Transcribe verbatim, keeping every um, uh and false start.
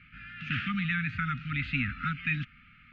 Sus familiares a la policía. Atención.